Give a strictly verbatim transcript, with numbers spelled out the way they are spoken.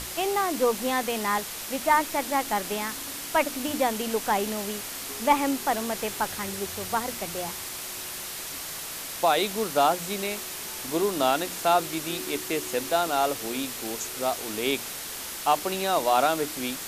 इन्हां जोगियां दे नाल विचार चर्चा करदिआं भटकदी जांदी लुकाई नूं भी वहम भरम अते पखंड विचों बाहर कढिआ। भाई गुरदास जी ने गुरु नानक साहब जी की इत्थे सिद्धां नाल होई गोश्त का उल्लेख अपनियां वारां विच भी